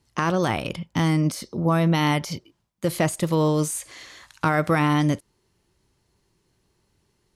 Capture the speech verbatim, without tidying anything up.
Adelaide. And WOMAD, the festivals, are a brand that